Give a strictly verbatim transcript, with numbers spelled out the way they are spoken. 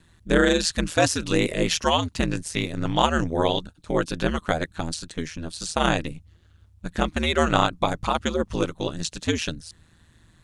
There is confessedly a strong tendency in the modern world towards a democratic constitution of society, accompanied or not by popular political institutions.